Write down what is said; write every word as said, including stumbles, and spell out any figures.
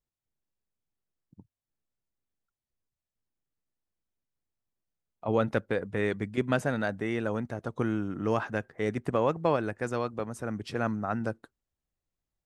او انت ب... ب... بتجيب مثلا قد ايه لو انت هتاكل لوحدك؟ هي دي بتبقى وجبة ولا كذا وجبة مثلا بتشيلها من عندك؟